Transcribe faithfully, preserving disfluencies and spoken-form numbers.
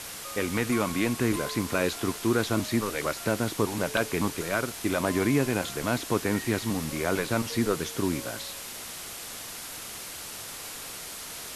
El medio ambiente y las infraestructuras han sido devastadas por un ataque nuclear, y la mayoría de las demás potencias mundiales han sido destruidas.